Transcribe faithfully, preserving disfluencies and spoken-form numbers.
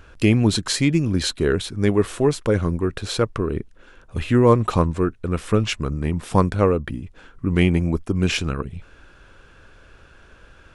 Game was exceedingly scarce, and they were forced by hunger to separate, a Huron convert and a Frenchman named Fontarabie remaining with the missionary.